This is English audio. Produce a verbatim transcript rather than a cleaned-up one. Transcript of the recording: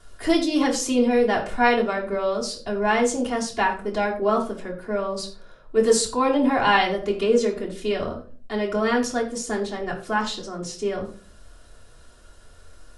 Could ye have seen her, that pride of our girls, arise and cast back the dark wealth of her curls, with a scorn in her eye that the gazer could feel, and a glance like the sunshine that flashes on steel?